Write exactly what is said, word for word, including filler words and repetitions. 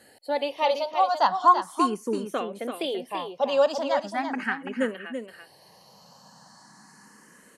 สวัสดีค่ะดิฉันโทรมาจากห้องสี่ศูนย์สองชั้นสี่ค่ะพอดีว่าดิฉันอยากจะแจ้งปัญหานิดนึงค่ะ